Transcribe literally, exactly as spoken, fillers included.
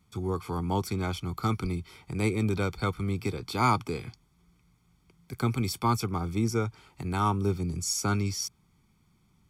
to work for a multinational company, and they ended up helping me get a job there. The company sponsored my visa, and now I'm living in sunny